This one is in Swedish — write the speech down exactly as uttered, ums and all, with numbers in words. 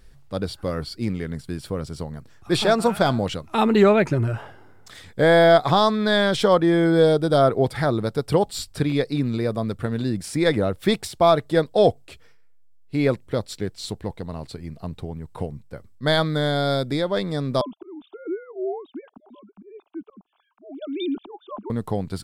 The Spurs inledningsvis förra säsongen. Det känns som fem år sedan. Ja, men det gör verkligen det. Eh, han eh, körde ju det där åt helvete trots tre inledande Premier League-segrar. Fick sparken och helt plötsligt så plockar man alltså in Antonio Conte. Men eh, det var ingen... Antonio Contes